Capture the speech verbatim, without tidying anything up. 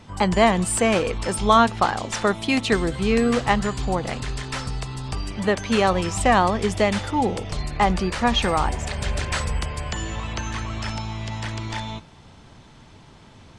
and then saved as log files for future review and reporting. The P L E cell is then cooled and depressurized.